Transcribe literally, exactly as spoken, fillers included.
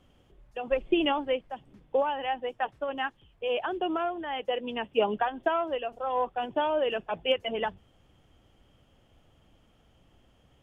Los vecinos de estas cuadras, de esta zona, eh, han tomado una determinación, cansados de los robos, cansados de los aprietes, de las